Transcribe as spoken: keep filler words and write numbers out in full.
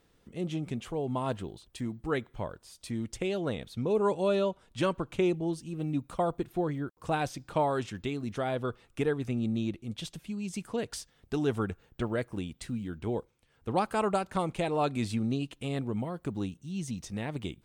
engine control modules, to brake parts, to tail lamps, motor oil, jumper cables, even new carpet for your classic cars, your daily driver. Get everything you need in just a few easy clicks, delivered directly to your door. The rock auto dot com catalog is unique and remarkably easy to navigate.